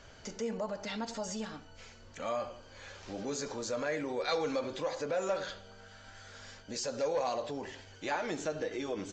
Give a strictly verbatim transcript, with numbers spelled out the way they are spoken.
تتهم بابا اتهامات فظيعه. اه وجوزك وزمايله اول ما بتروح تبلغ بيصدقوها على طول. يا عم نصدق ايه ومصدق